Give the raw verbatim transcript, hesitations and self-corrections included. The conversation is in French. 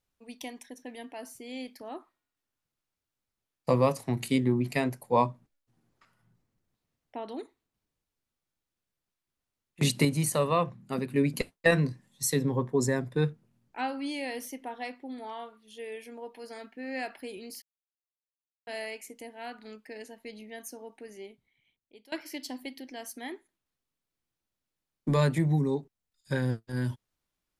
Week-end très très bien passé, et toi? Ça va, tranquille, le week-end, quoi. Pardon? Je t'ai dit, ça va, avec le week-end, j'essaie de me reposer un peu. Ah oui, euh, c'est pareil pour moi. Je, je me repose un peu après une soirée, et cetera. Donc euh, ça fait du bien de se reposer. Et toi, qu'est-ce que tu as fait toute la semaine? Bah, du boulot. Euh,